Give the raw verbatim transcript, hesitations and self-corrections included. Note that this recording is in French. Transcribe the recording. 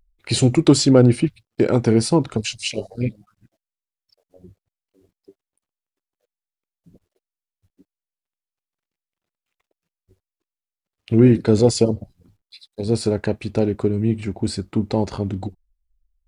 qui sont tout aussi magnifiques et intéressantes comme Chef Chabrol. Oui, Casa, c'est un- Casa, c'est la capitale économique, du coup, c'est tout le temps en train de grouper.